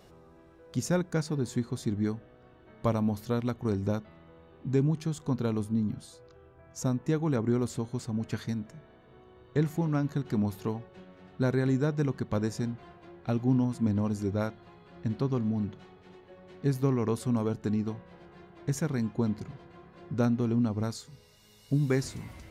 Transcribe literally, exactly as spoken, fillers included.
Quizá el caso de su hijo sirvió para mostrar la crueldad de muchos contra los niños. Santiago le abrió los ojos a mucha gente. Él fue un ángel que mostró la realidad de lo que padecen algunos menores de edad en todo el mundo. Es doloroso no haber tenido ese reencuentro, dándole un abrazo, un beso